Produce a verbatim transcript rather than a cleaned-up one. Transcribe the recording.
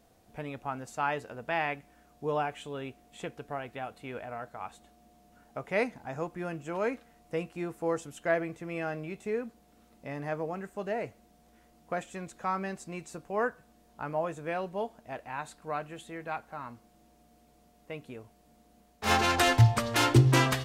depending upon the size of the bag, we'll actually ship the product out to you at our cost. Okay, I hope you enjoy. Thank you for subscribing to me on YouTube, and have a wonderful day. Questions, comments, need support? I'm always available at ask roger sear dot com. Thank you.